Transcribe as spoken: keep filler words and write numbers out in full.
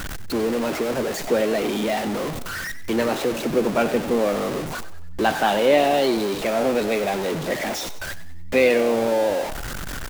tú nomás ibas a la escuela y ya, ¿no? Y nada más tienes que preocuparte por la tarea y que vas a ver de grande, de acaso. Pero